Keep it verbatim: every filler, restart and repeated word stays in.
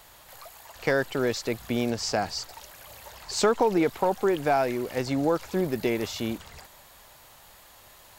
characteristic being assessed. Circle the appropriate value as you work through the data sheet